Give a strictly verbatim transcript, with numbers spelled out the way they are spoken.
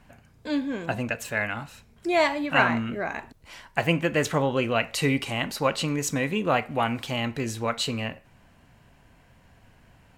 Mm-hmm. I think that's fair enough. Yeah, you're right, um, you're right. I think that there's probably, like, two camps watching this movie. Like, one camp is watching it